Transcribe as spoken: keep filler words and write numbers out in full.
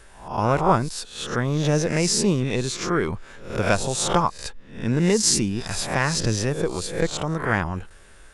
All at once, strange as it may seem, it is true, the vessel stopped in the mid-sea as fast as if it was fixed on the ground.